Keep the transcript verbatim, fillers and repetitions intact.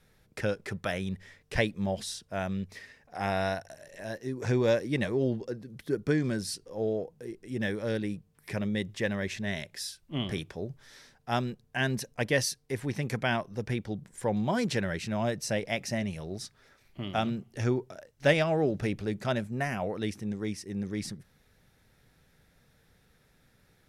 Kurt Cobain, Kate Moss, um, uh, uh, who are, you know, all boomers or, you know, early kind of mid-Generation X mm. people. Um, and I guess if we think about the people from my generation, I'd say Xennials, mm. um, who they are all people who kind of now, or at least in the, rec- in the recent